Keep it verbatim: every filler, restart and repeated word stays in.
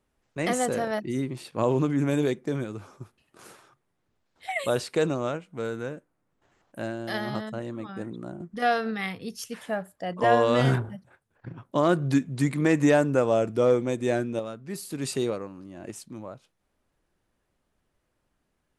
Evet, Neyse evet. iyiymiş. Vallahi bunu bilmeni beklemiyordum. Başka ne var böyle ee, Ee, Hatay ne var? yemeklerinden? Dövme, içli köfte, O dövme. ona dü- düğme diyen de var, dövme diyen de var. Bir sürü şey var onun ya, ismi var.